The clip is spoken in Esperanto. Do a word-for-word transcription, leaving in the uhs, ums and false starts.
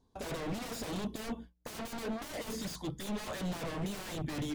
Taronio saluto tamen ne estis kutimo en la romia imperio.